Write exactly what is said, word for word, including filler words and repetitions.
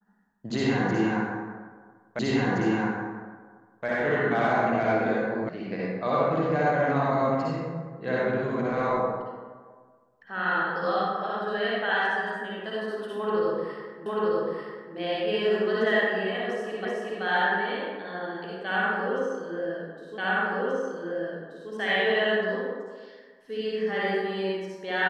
जी हाँ, जी हाँ। जी हाँ, जी हाँ। पेट्रोल बाहर निकाल के रखो, ठीक है। और फिर क्या करना होगा मुझे, या बिल्कुल बताओ। हाँ, तो अब अब जो है पाँच से दस मिनट तक उसको छोड़ दो। छोड़ दो। मैगी अगर उबल जाती है उसके बाद में अ, एक काम करो, स- अ, उसको काम करो स- अ, उसको साइड में रख दो। फिर हरी मिर्च,